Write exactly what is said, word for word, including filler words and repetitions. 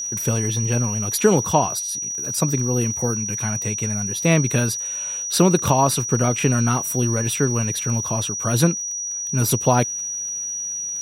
failures in general. You know, external costs, that's something really important to kind of take in and understand, because some of the costs of production are not fully registered when external costs are present. You know, supply